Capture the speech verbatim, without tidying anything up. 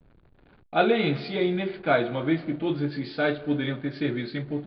A lei em si é ineficaz, uma vez que todos esses sites poderiam ter serviços em português.